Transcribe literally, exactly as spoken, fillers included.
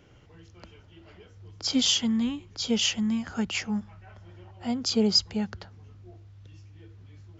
тишины тишины хочу антиреспект